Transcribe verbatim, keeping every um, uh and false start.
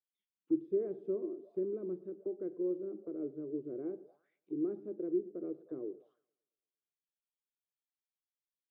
Potser això sembla massa poca cosa per als agosarats i massa atrevit per als cauts.